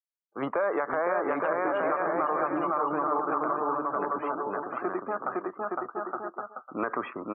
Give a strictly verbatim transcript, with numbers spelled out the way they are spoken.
Víte, jaká je, jaká je, jaká je, netuším.